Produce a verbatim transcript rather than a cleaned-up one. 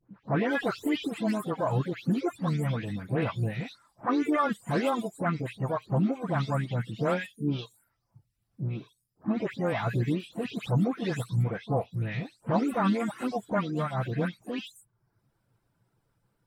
관련해서 스테이트 세네저가 어제 긴급 명령을 냈는데요. 네. 황교안 자유한국당 대표가 법무부 장관이던 시절 이, 이 황 대표의 아들이 스테이트 법무실에서 근무를 했고, 네. 정강현 한국당 의원 아들은 스테이트